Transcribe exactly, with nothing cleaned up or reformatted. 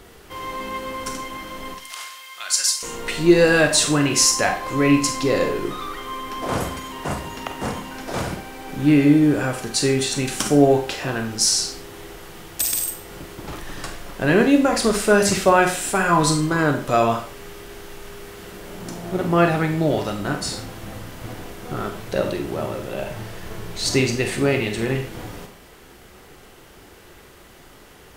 Alright, so that's pure twenty stack, ready to go. You have the two, just need four cannons. And only a maximum of thirty-five thousand manpower. I wouldn't mind having more than that. Oh, they'll do well over there. Just these Lithuanians, really.